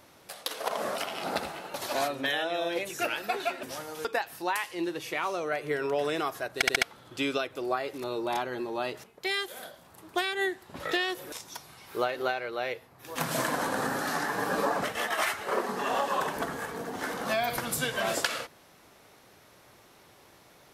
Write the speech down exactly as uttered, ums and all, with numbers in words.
Manually. Put that flat into the shallow right here and roll in off that thing. Do like the light and the ladder and the light. Death, ladder, death. Light, ladder, light. Yeah, it's been sitting there.